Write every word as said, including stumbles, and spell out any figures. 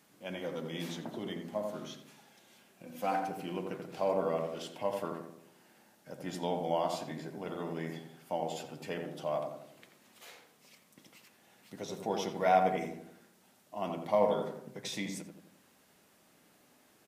any other means, including puffers. In fact, if you look at the powder out of this puffer at these low velocities, it literally falls to the tabletop. Because the force of gravity on the powder exceeds the